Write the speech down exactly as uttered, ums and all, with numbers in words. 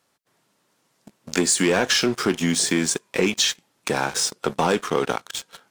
This reaction produces H gas, a byproduct